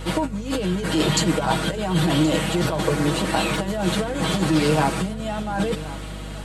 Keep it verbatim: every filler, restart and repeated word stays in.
ကိုမြည်ရဲ့မြစ်တွေအထိပါတက်ရောက်နိုင်တဲ့ရွေးကောက်ပွဲမျိုးဖြစ်ပါတယ်။ဒါကြောင့်ကျွန်တော်တို့ပြည်သူတွေကဘယ်နေရာမှာလဲ